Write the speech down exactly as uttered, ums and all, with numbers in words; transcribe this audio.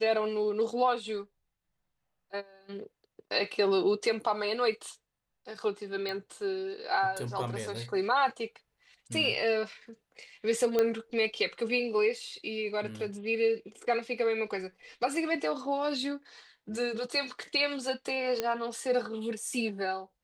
deram no, no relógio hum, aquele, o tempo à meia-noite, eh, relativamente O às tempo à alterações meia-noite. climáticas. Sim, Hum, eh, a ver se eu me lembro como é que é, porque eu vi em inglês e agora hum, traduzir, eh, se calhar não fica a mesma coisa. Basicamente é o relógio de- do tempo que temos até já não ser reversível.